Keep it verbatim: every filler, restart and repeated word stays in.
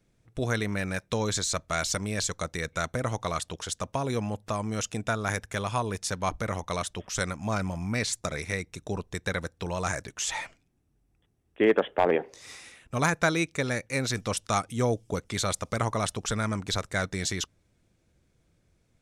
puhelimen toisessa päässä mies, joka tietää perhokalastuksesta paljon, mutta on myöskin tällä hetkellä hallitseva perhokalastuksen maailman mestari Heikki Kurtti. Tervetuloa lähetykseen. Kiitos paljon. No lähdetään liikkeelle ensin tuosta joukkuekisasta. Perhokalastuksen M M-kisat käytiin siis